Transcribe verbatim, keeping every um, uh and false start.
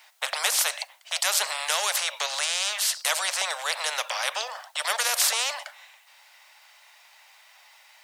admits that he doesn't know if he believes everything written in the Bible. You remember that scene?